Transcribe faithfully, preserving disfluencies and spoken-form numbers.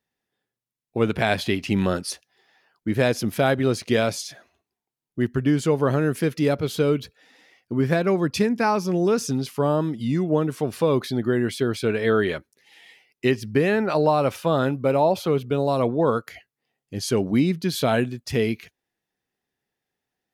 over the past eighteen months. We've had some fabulous guests. We've produced over one hundred fifty episodes, and we've had over ten thousand listens from you wonderful folks in the greater Sarasota area. It's been a lot of fun, but also it's been a lot of work. And so we've decided to take